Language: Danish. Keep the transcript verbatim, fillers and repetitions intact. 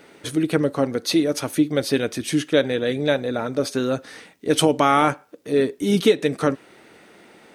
Selvfølgelig kan man konvertere trafik, man sender til Tyskland eller England eller andre steder. Jeg tror bare øh, ikke, at den kon-